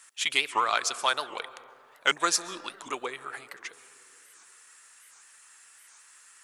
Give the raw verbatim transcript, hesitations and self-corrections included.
She gave her eyes a final wipe, and resolutely put away her handkerchief.